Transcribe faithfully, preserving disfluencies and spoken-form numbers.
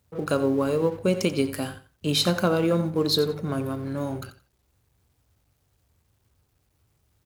obugabo bwayo bw'okwetegyeka ishakaba ry'omuburizo rikumanywa munonga.